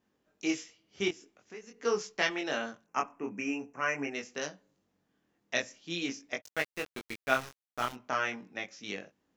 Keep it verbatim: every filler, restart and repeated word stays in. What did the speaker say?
Is his physical stamina up to being Prime Minister, as he is expected to become sometime next year?